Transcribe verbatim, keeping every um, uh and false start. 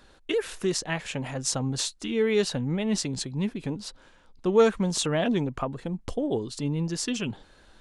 If this action had some mysterious and menacing significance, the workmen surrounding the publican paused in indecision.